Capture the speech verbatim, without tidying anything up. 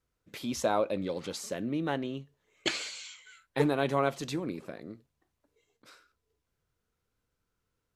peace out and you'll just send me money and then I don't have to do anything.